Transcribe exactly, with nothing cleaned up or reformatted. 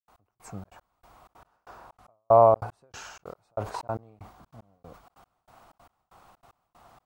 հմտություններ։ Սերժ Սարգսյանի